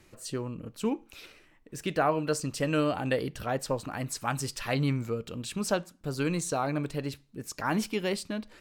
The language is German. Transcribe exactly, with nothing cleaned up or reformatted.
zu. Es geht darum, dass Nintendo an der E drei zwanzig einundzwanzig teilnehmen wird. Und ich muss halt persönlich sagen, damit hätte ich jetzt gar nicht gerechnet.